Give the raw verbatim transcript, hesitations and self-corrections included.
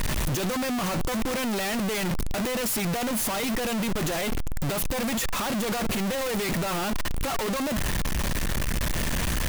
ਜਦੋਂ ਮੈਂ ਮਹੱਤਵਪੂਰਨ ਲੈਣ ਦੇਣ ਅਤੇ ਰਸੀਦਾਂ ਨੂੰ ਫਾਈਲ ਕਰਨ ਦੀ ਬਜਾਏ ਦਫ਼ਤਰ ਵਿੱਚ ਹਰ ਜਗ੍ਹਾ ਖਿੰਡੇ ਹੋਏ ਵੇਖਦਾ ਹਾਂ ਤਾਂ ਉਦੋਂ ਮੈਂ